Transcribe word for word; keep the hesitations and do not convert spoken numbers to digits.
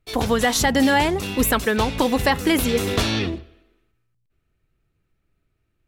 Pour vos achats de Noël ou simplement pour vous faire plaisir.